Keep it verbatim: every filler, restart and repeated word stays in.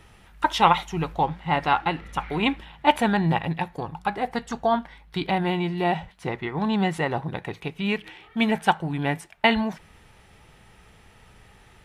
قد شرحت لكم هذا التقويم. أتمنى أن أكون قد أفدتكم. في أمان الله. تابعوني، ما زال هناك الكثير من التقويمات المفيدة.